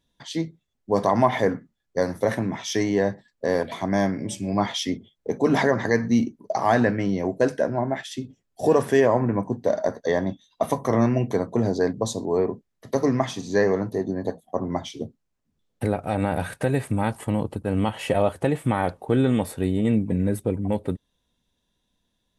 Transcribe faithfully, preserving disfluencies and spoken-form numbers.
محشي وطعمها حلو. يعني الفراخ المحشية، آه، الحمام اسمه محشي، آه، كل حاجة من الحاجات دي عالمية. وكلت أنواع محشي خرافية عمري ما كنت أت... يعني أفكر إن أنا ممكن أكلها زي البصل وغيره. أنت بتاكل المحشي إزاي، ولا أنت إيه دنيتك في حوار المحشي ده؟ لا، انا اختلف معاك في نقطة المحشي، او اختلف مع كل المصريين بالنسبة للنقطة